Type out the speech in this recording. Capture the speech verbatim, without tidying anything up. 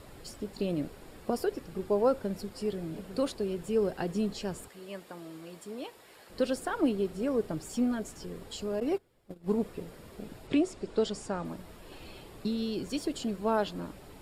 тренинг. По сути, это групповое консультирование. Mm-hmm. То, что я делаю один час с клиентом наедине, то же самое я делаю там с семнадцатью человек в группе. В принципе, то же самое. И здесь очень важно